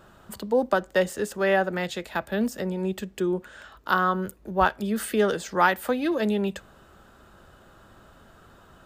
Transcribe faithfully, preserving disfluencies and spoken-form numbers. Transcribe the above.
comfortable, but this is where the magic happens, and you need to do um, what you feel is right for you, and you need to